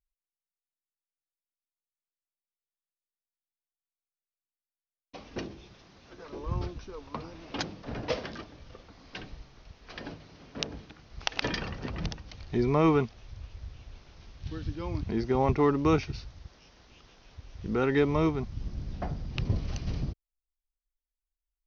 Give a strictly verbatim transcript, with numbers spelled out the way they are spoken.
got a long shovel right here. He's moving. Where's he going? He's going toward the bushes. You better get moving.